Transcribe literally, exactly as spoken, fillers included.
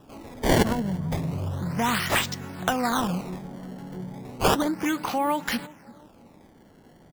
Vast, alone. Went through coral...